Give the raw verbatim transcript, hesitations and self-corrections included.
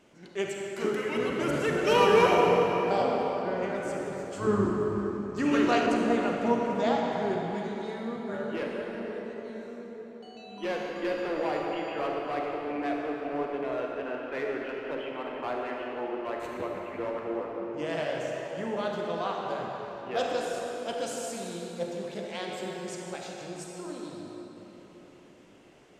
It's good with the Mystic Guru! No, your answer is true. You would like to write a book that good, wouldn't you? Yes. Yes, yes, my wife, teacher, I would like to win that book more than a, than a sailor just touching on a Thailand shore would like to walk a two dollar board. Yes, you wanted a lot then. Yes. Let us, let us see if you can answer these questions three.